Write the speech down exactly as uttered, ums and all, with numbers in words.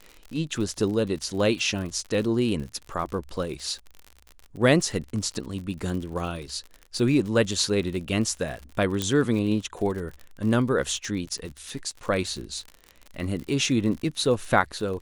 Each was to let its light shine steadily in its proper place. Rents had instantly begun to rise, so he had legislated against that by reserving in each quarter a number of streets at fixed prices, and had issued an ipso facto